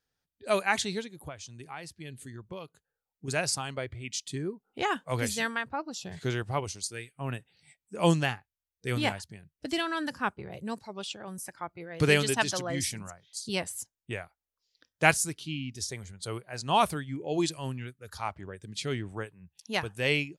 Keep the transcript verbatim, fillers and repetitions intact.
Oh, actually, here's a good question. The I S B N for your book, was that assigned by Page Two? Yeah. Okay. Because they're my publisher. Because they're a publisher, so they own it. They own that. They own yeah, the I S B N. But they don't own the copyright. No publisher owns the copyright. But they, they own just the have distribution the rights. Yes. Yeah. That's the key distinguishment. So as an author, you always own your, the copyright, the material you've written. Yeah. But they